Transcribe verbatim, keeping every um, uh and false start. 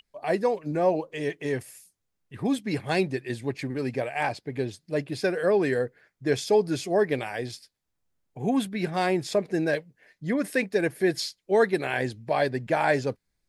I don't know if, if who's behind it is what you really got to ask, because like you said earlier, they're so disorganized. Who's behind something that you would think that if it's organized by the guys up